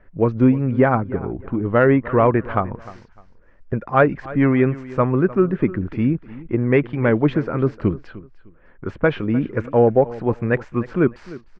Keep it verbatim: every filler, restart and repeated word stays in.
was doing yago to a very crowded house, and I experienced some little difficulty in making my wishes understood, especially as our box was next to the slips,